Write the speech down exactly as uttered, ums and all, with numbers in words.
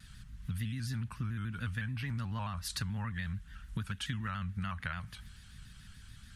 These include avenging the loss to Morgan with a two-round knockout.